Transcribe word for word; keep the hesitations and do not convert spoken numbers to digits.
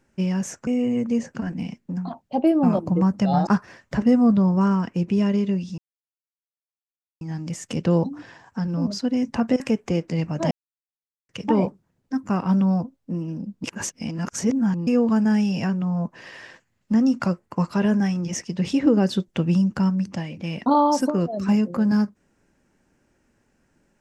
え、安くですかね。なんあ、食べ物か困ってます。ですか？あ、食べ物はエビアレルギーなんですけど、あの、うん。それ食べけてればはい。大丈夫ですけはい。ど、なんかあの、うん、いかせ、なんかせなりようがない、あの、何かわからないんですけど、皮膚がちょっと敏感みたいで、ああ、すぐそうなんです痒くね。なっ